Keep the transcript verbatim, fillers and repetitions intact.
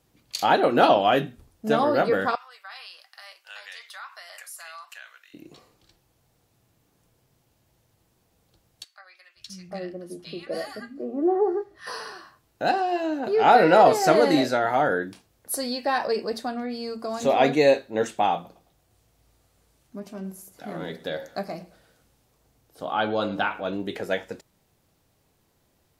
I don't know. I don't no, remember. No, you're probably right. I, okay. I did drop it, so... Cavity. Are we going to be too good at this game? Good at this game? ah, I don't know. It. Some of these are hard. So you got... Wait, which one were you going so for? So I get Nurse Bob. Which one's... That one right there. Okay. So I won that one because I got the...